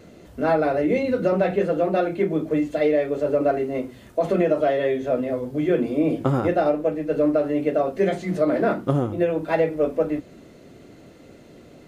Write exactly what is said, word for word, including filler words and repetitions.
नारा लाग्दा यही त जनता के छ जनताले के खोजी चाहिरहेको छ जनताले चाहिँ कस्तो नेता चाहिरहेको छ भने अब बुझ्यो नि नेताहरूप्रति त जनता चाहिँ के त तिरस्कृत छन् हैन यिनीहरूको कार्यप्रति